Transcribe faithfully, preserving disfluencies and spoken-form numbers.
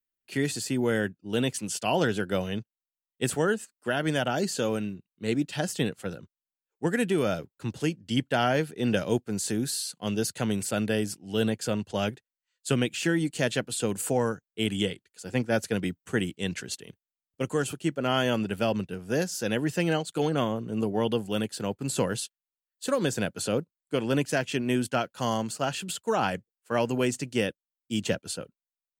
curious to see where Linux installers are going, it's worth grabbing that I S O and maybe testing it for them. We're going to do a complete deep dive into OpenSUSE on this coming Sunday's Linux Unplugged, so make sure you catch episode four eighty-eight, because I think that's going to be pretty interesting. But of course, we'll keep an eye on the development of this and everything else going on in the world of Linux and open source, so don't miss an episode. Go to linuxactionnews.com slash subscribe for all the ways to get each episode.